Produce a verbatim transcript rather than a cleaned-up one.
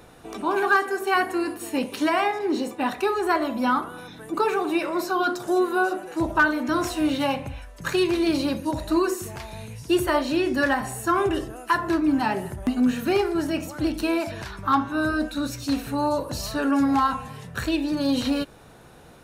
Bonjour à tous et à toutes, c'est Clem, j'espère que vous allez bien. Donc aujourd'hui on se retrouve pour parler d'un sujet privilégié pour tous. Il s'agit de la sangle abdominale. Donc je vais vous expliquer un peu tout ce qu'il faut selon moi privilégier